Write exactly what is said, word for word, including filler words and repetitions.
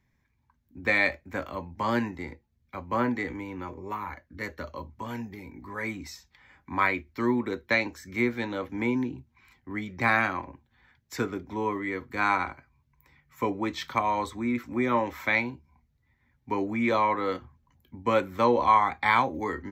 that the abundant, abundant mean a lot, that the abundant grace might, through the thanksgiving of many, redound to the glory of God, for which cause we we don't faint, but we ought to, but though our outward